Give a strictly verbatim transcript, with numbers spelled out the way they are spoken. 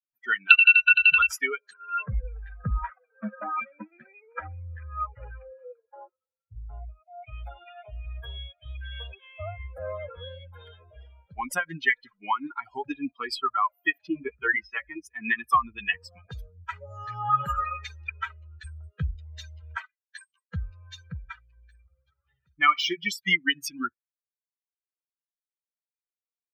after another. Let's do it. Once I've injected one, I hold it in place for about fifteen to thirty seconds, and then it's on to the next one. Now it should just be rinse and repeat.